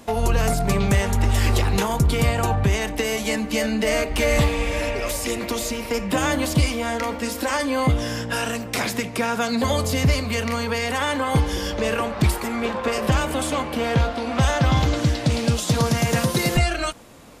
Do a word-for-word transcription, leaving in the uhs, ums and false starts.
Es mi mente, ya no quiero verte y entiende que lo siento si te daño, es que ya no te extraño. Arrancaste cada noche de invierno y verano, me rompiste en mil pedazos, no quiero tu mano.